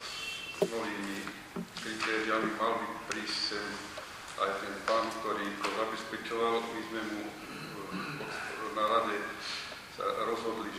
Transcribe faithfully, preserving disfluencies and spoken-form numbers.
Novými kritériami mal by prísť sem aj ten pán, ktorý to zabezpečoval. My sme mu na rade sa rozhodli,